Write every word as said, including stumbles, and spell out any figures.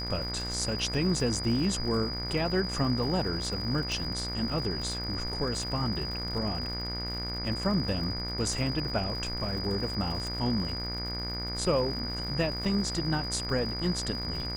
But such things as these were gathered from the letters of merchants and others who corresponded abroad, and from them was handed about by word of mouth only, so that things did not spread instantly